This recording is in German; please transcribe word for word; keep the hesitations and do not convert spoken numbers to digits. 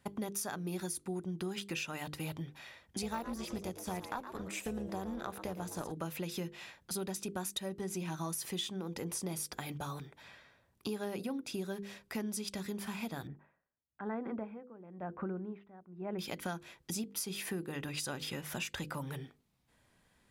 Netze am Meeresboden durchgescheuert werden. Sie reiben sich mit der Zeit ab und schwimmen dann auf der Wasseroberfläche, sodass die Bastölpel sie herausfischen und ins Nest einbauen. Ihre Jungtiere können sich darin verheddern. Allein in der Helgoländer Kolonie sterben jährlich etwa siebzig Vögel durch solche Verstrickungen.